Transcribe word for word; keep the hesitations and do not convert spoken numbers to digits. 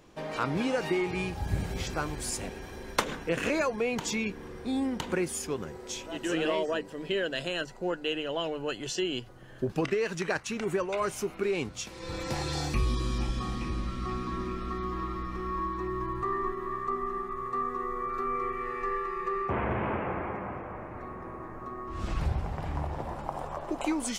A mira dele está no céu. É realmente impressionante. O poder de gatilho veloz surpreende. O que os